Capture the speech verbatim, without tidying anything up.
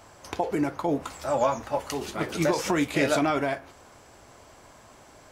popping a cork. Oh, I haven't popped corks, mate. You've got three kids, yeah, I know that.